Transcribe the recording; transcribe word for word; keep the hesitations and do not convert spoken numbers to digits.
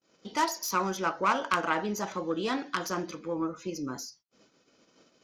segons la qual els rabins afavorien els antropomorfismes.